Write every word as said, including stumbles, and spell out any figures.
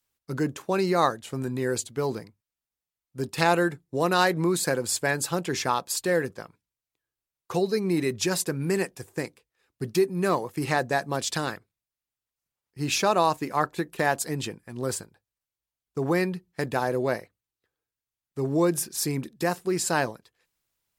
a good twenty yards from the nearest building. The tattered, one-eyed moosehead of Sven's hunter shop stared at them. Kolding needed just a minute to think, but didn't know if he had that much time. He shut off the Arctic Cat's engine and listened. The wind had died away. The woods seemed deathly silent,